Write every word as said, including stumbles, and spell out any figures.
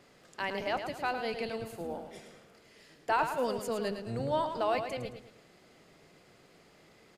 eine Härtefallregelung vor. Davon sollen nur Leute mit